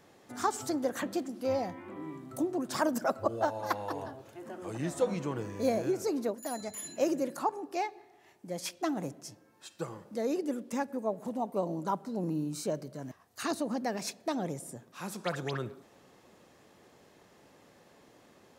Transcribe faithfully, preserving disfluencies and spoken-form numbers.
하수생들 가르쳐줄게 공부를 잘하더라고. 와, 일석이조네. 예, 일석이조. 그다가 이제 애기들이 커분께 이제 식당을 했지. 식당. 이제 애기들 대학교 가고 고등학교 가고 납부금이 있어야 되잖아요. 하숙하다가 식당을 했어. 하숙 가지고는